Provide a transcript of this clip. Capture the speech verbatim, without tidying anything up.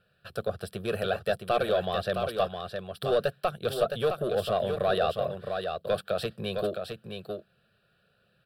lähtökohtaisesti virhelähteä tarjoamaan semmoista, semmoista tuotetta, jossa tuotetta, joku osa on rajaton, on rajaton. Koska sitten niinku, sit niinku